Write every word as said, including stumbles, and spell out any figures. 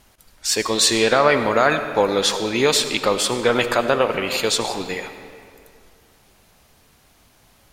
Se consideraba inmoral por los judíos y causó un gran escándalo religioso judeo.